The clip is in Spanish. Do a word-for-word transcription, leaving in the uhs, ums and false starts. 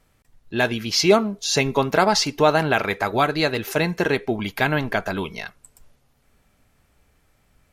La división se encontraba situada en la retaguardia del Frente Republicano en Cataluña.